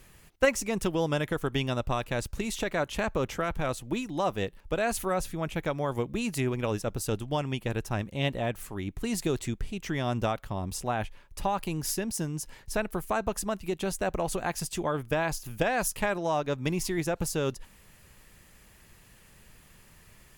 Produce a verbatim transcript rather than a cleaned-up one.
Thanks again to Will Menaker for being on the podcast. Please check out Chapo Trap House. We love it. But as for us, if you want to check out more of what we do and get all these episodes one week at a time and ad-free, please go to patreon.com slash Talking Simpsons. Sign up for five bucks a month. You get just that, but also access to our vast, vast catalog of miniseries episodes.